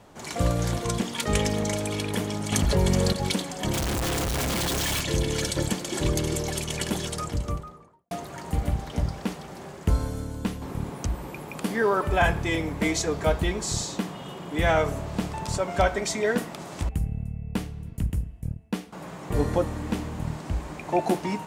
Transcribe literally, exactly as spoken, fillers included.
Here we're planting basil cuttings. We have some cuttings here. We'll put coco peat.